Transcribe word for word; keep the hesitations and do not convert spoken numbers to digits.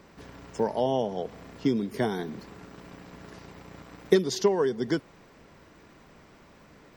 for all humankind. In the story of the Good